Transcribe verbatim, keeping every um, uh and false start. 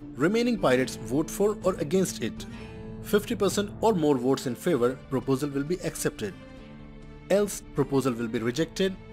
Remaining pirates vote for or against it. fifty percent or more votes in favor, proposal will be accepted. Else, proposal will be rejected